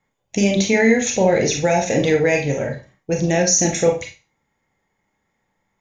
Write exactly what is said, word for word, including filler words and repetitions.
The interior floor is rough and irregular, with no central peak.